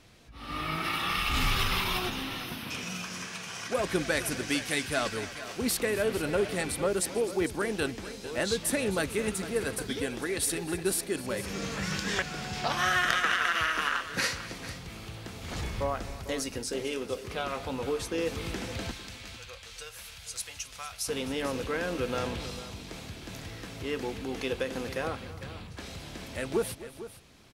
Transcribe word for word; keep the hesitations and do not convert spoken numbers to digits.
Welcome back to the B K Car Build. We skate over to No Camps Motorsport where Brendan and the team are getting together to begin reassembling the skid wagon. Right, as you can see here, we've got the car up on the hoist there. We've got the diff suspension part sitting there on the ground, and um, yeah, we'll, we'll get it back in the car. And with